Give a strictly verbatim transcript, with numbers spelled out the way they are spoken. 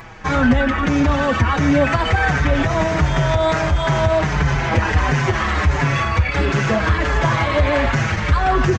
眠りの旅をさせてよやがてきっと明日へ青く